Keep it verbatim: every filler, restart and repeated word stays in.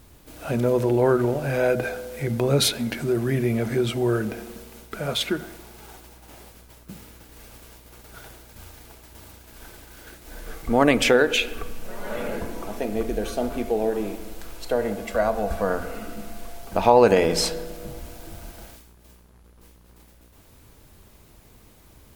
I know the Lord will add a blessing to the reading of his word. Pastor. Morning, church. Morning. I think maybe there's some people already starting to travel for the holidays.